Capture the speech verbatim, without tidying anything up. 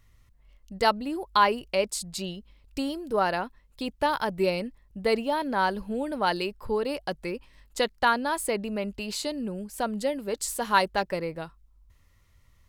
W I H ਜੀ team ਦੁਆਰਾ ਕੀਤਾ ਅਧਿਐਨ ਦਰਿਆ ਨਾਲ ਹੋਣ ਵਾਲੇ ਖੋਰੇ ਅਤੇ ਚੱਟਾਨਾਂ ਸੈਡੀਮੈਂਟੇਸ਼ਨ ਨੂੰ ਸਮਝਣ ਵਿੱਚ ਸਹਾਇਤਾ ਕਰੇਗਾ।